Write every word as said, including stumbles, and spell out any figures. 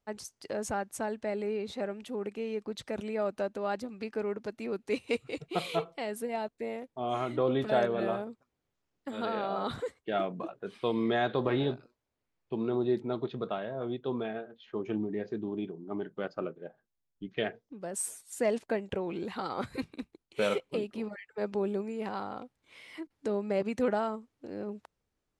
आज अ, सात साल पहले शर्म छोड़ के ये कुछ कर लिया होता तो आज हम भी करोड़पति होते। ऐसे आते हैं। हाँ हाँ, डोली चाय पर वाला। अ, अरे यार, हाँ। क्या बात है। तो मैं तो भाई अब, तुमने मुझे इतना कुछ बताया है, अभी तो मैं सोशल मीडिया से दूर ही रहूंगा, मेरे को ऐसा लग रहा है। ठीक है। बस सेल्फ कंट्रोल, हाँ। सेल्फ एक ही कंट्रोल। वर्ड में बोलूंगी, हाँ। तो मैं भी थोड़ा